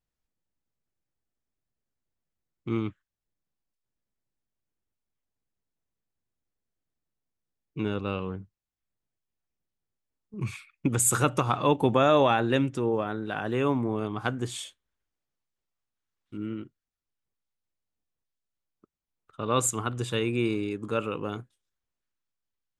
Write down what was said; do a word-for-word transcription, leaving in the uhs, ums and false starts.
امم. يا لهوي. بس خدتوا حقكم بقى وعلمتوا عل- عليهم ومحدش. مم. خلاص محدش هيجي يتجرأ بقى.